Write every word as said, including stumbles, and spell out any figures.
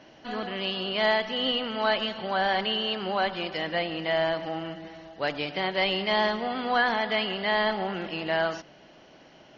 ذرياتهم وإخوانهم واجتبيناهم, واجتبيناهم وهديناهم إلى